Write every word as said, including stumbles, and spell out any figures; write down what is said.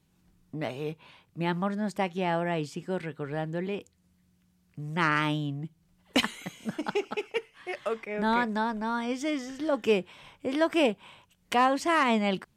Eh, mi amor no está aquí ahora y sigo recordándole Nine. no. okay, okay. no, no, no, eso es lo que es lo que causa en el